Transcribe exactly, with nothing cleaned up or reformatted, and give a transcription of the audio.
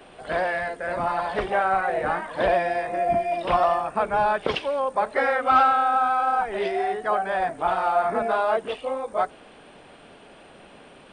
하나 죽고 밖에만 이전에 하나 죽고 밖